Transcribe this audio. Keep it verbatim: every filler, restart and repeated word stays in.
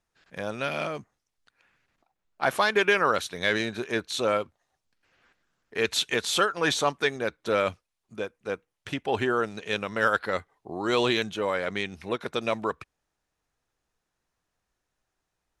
And uh, I find it interesting. I mean, it's uh, it's it's certainly something that uh, that that people here in in America really enjoy. I mean, look at the number of